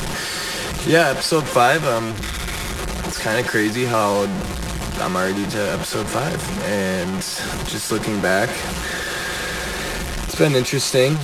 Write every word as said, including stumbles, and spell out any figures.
Yeah, episode five, um, it's kind of crazy how I'm already to episode five, and just looking back, it's been interesting.